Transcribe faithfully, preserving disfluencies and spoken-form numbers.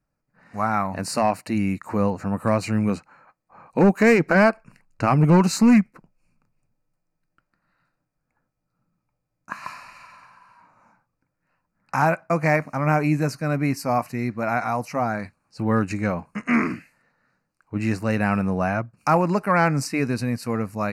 Wow. And Softy Quilt from across the room goes, "Okay, Pat, time to go to sleep." I, okay, I don't know how easy that's going to be, Softy, but I, I'll try. So where would you go? Would you just lay down in the lab? I would look around and see if there's any sort of like